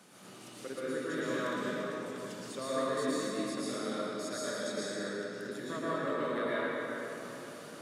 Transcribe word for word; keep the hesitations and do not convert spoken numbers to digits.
But it's very challenging. So obviously, some uh, second here. Did you probably